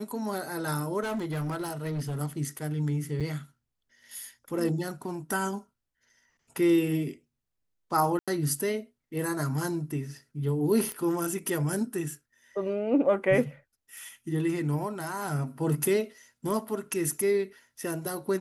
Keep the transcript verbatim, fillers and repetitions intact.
Como a, a la hora me llama la revisora fiscal y me dice, vea, por ahí me han contado que Paola y usted eran amantes. Y yo, uy, ¿cómo así que amantes? Mm, ok. Y yo le dije, no, nada, ¿por qué? No, porque es que se han dado cuenta